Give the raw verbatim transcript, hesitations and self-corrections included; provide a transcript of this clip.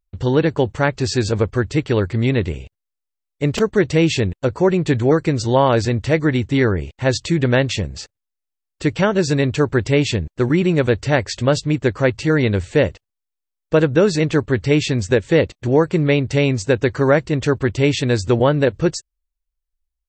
political practices of a particular community. Interpretation, according to Dworkin's law as integrity theory, has two dimensions. To count as an interpretation, the reading of a text must meet the criterion of fit. But of those interpretations that fit, Dworkin maintains that the correct interpretation is the one that puts